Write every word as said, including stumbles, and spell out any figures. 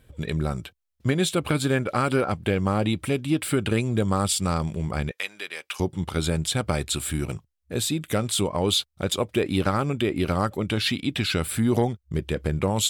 im Land. Ministerpräsident Adel Abdelmahdi plädiert für dringende Maßnahmen, um ein Ende der Truppenpräsenz herbeizuführen. Es sieht ganz so aus, als ob der Iran und der Irak unter schiitischer Führung mit der Pendance